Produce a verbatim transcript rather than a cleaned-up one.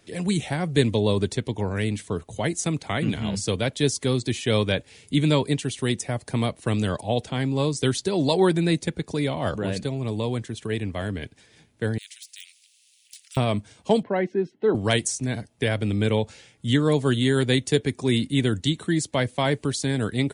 And we have been below the typical range for quite some time now. Mm-hmm. So that just goes to show that even though interest rates have come up from their all-time lows, they're still lower than they typically are. Right. We're still in a low interest rate environment. Very interesting. Um, home prices, they're right smack dab in the middle. Year over year, they typically either decrease by five percent or increase